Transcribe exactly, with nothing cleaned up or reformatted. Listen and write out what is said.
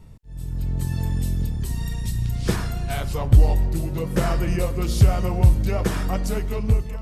As I walk through the valley of the shadow of death, I take a look at